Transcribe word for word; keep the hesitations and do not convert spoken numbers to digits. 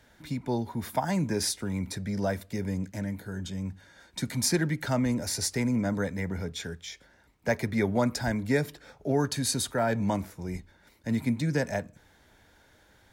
people who find this stream to be life-giving and encouraging to consider becoming a sustaining member at Neighborhood Church. That could be a one-time gift or to subscribe monthly. And you can do that at